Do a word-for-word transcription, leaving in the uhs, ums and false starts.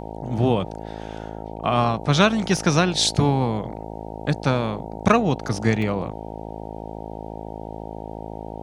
Вот. А пожарники сказали, что это проводка сгорела.